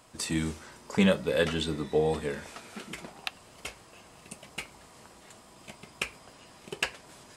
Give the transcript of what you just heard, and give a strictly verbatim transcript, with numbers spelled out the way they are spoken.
to clean up the edges of the bowl here.